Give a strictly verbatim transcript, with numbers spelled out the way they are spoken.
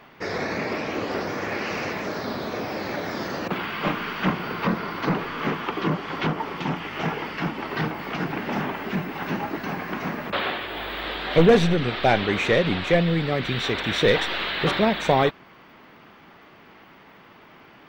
A resident of Banbury Shed in January nineteen sixty-six was Black Five.